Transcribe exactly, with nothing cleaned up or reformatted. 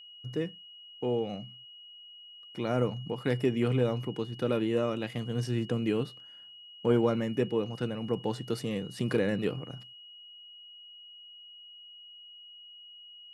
O, claro, ¿vos crees que Dios le da un propósito a la vida o la gente necesita un Dios? O igualmente podemos tener un propósito sin, sin creer en Dios, ¿verdad?